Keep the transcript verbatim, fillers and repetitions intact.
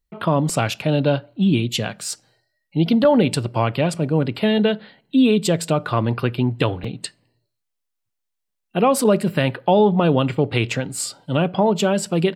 com slash Canada E H X. And you can donate to the podcast by going to Canada E H X dot com and clicking Donate. I'd also like to thank all of my wonderful patrons, and I apologize if I get